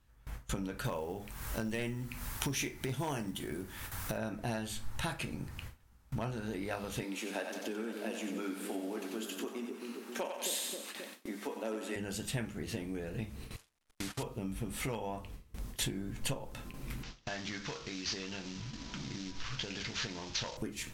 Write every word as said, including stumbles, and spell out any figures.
from the coal and then push it behind you um, as packing. One of the other things you had to do as you moved forward was to put in props. You put those in as a temporary thing, really. You put them from floor to top, and you put these in and you put a little thing on top which